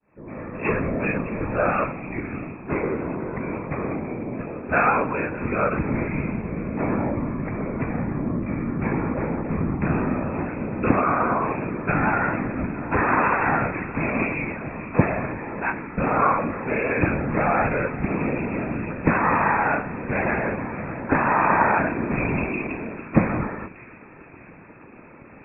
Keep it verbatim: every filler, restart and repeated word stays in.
without you. Now it's gotta be.